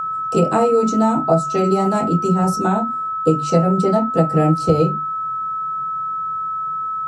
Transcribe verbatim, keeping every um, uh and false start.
કે આ યોજના ઓસ્ટ્રેલિયાના ઇતિહાસમાં એક શરમજનક પ્રકરણ છે.